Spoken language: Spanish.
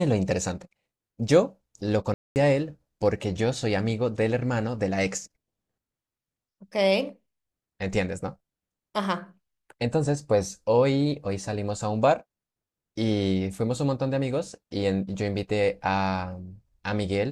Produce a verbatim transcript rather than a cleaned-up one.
lo interesante. Yo lo conocí a él porque yo soy amigo del hermano de la ex, Ok. ¿entiendes, no? Ajá. Entonces, pues hoy, hoy salimos a un bar y fuimos un montón de amigos y en- yo invité a, a Miguel